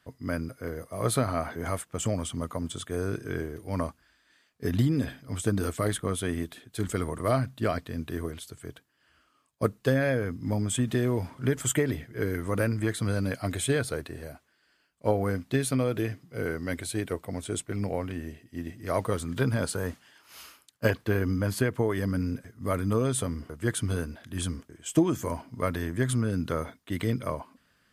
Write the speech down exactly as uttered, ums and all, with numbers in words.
man øh, også har haft personer, som er kommet til skade øh, under øh, lignende omstændigheder, faktisk også i et tilfælde, hvor det var direkte en D H L-stafet. Og der må man sige, det er jo lidt forskelligt, øh, hvordan virksomhederne engagerer sig i det her. Og øh, det er så noget af det, øh, man kan se, der kommer til at spille en rolle i, i, i afgørelsen af den her sag, at øh, man ser på, jamen, var det noget, som virksomheden ligesom stod for? Var det virksomheden, der gik ind og